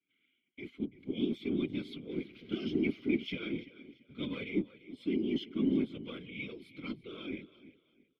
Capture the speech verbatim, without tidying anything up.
И футбол сегодня свой даже не включает. Говорит, сынишка мой заболел, страдает.